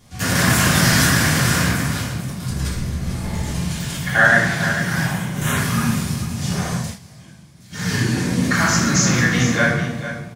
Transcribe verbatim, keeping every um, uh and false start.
Constantly say your name, God.